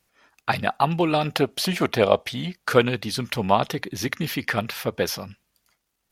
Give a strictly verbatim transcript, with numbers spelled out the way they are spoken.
Eine ambulante Psychotherapie könne die Symptomatik signifikant verbessern.